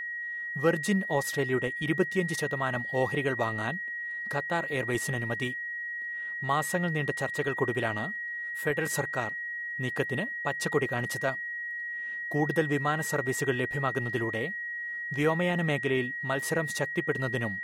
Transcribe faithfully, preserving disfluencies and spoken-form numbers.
Virgin ഓസ്ട്രേലിയയുടെ ഇരുപത്തിയഞ്ച് ശതമാനം ഓഹരികൾ വാങ്ങാൻ ഖത്താർ എയർവേസിന് അനുമതി. മാസങ്ങൾ നീണ്ട ചർച്ചകൾക്കൊടുവിലാണ് ഫെഡറൽ സർക്കാർ നീക്കത്തിന് പച്ചക്കൊടി കാണിച്ചത്. കൂടുതൽ വിമാന സർവീസുകൾ ലഭ്യമാകുന്നതിലൂടെ വ്യോമയാന മേഖലയിൽ മത്സരം ശക്തിപ്പെടുന്നതിനും